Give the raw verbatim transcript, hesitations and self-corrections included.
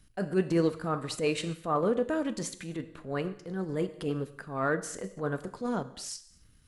A good deal of conversation followed about a disputed point in a late game of cards at one of the clubs.